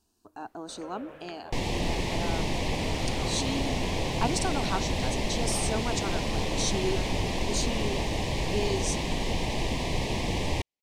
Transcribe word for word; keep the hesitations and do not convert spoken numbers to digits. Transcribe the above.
uh, L S U alum, and um, she, I just don't know how she does it. She has so much on her plate. She, she is